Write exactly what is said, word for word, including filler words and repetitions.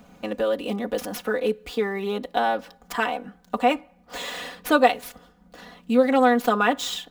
sustainability in your business for a period of time. Okay? So guys, you are going to learn so much